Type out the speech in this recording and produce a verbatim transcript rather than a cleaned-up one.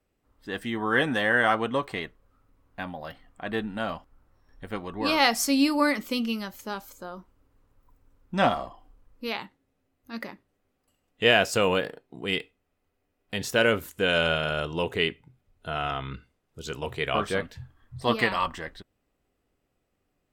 If you were in there, I would locate Emily. I didn't know if it would work. Yeah, so you weren't thinking of theft, though. No. Yeah. Okay. Yeah, so it, we, instead of the locate, um, was it locate Person. object? It's locate yeah. object.